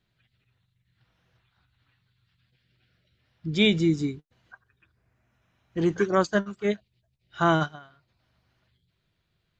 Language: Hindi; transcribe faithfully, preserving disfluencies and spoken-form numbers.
जी जी जी। ऋतिक रोशन के। हाँ हाँ।